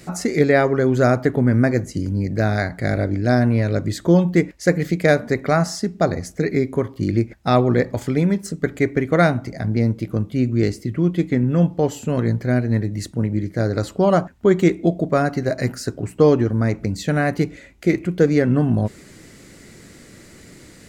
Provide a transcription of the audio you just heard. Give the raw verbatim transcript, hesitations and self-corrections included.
E le aule usate come magazzini, da Caravillani alla Visconti, sacrificate classi, palestre e cortili, aule off limits perché pericolanti, ambienti contigui a istituti che non possono rientrare nelle disponibilità della scuola poiché occupati da ex custodi ormai pensionati che tuttavia non mollano